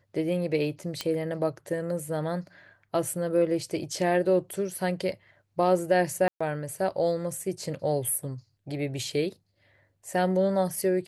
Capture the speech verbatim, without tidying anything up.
Dediğin gibi eğitim şeylerine baktığımız zaman aslında böyle işte içeride otur sanki bazı dersler var mesela olması için olsun gibi bir şey. Sen bunun Asya